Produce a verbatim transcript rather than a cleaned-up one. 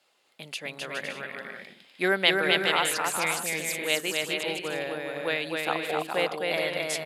entering the room. You remember your past experiences where these people were, where you felt awkward and